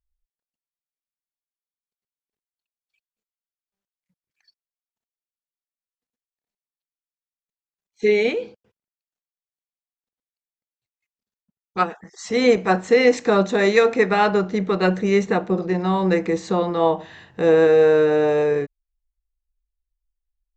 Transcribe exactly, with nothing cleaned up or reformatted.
Sì? Ma sì, pazzesco, cioè io che vado tipo da Trieste a Pordenone che sono eh,